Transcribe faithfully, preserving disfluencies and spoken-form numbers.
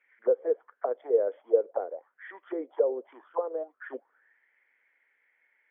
găsesc aceeași iertare. Și cei ce au ucis oameni și